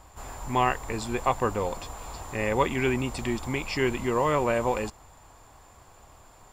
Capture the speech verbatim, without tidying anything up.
mark is the upper dot. Uh, what you really need to do is to make sure that your oil level is